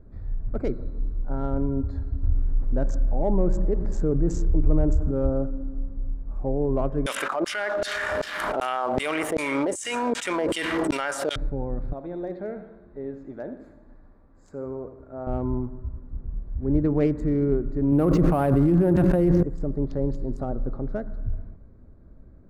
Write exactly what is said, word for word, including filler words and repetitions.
Okay, and that's almost it. So this implements the whole logic of the contract. Uh, the only thing missing to make it nicer for Fabian later is events. So um, we need a way to, to notify the user interface if something changed inside of the contract.